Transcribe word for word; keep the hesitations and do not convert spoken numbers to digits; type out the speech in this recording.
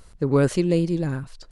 The worthy lady laughed.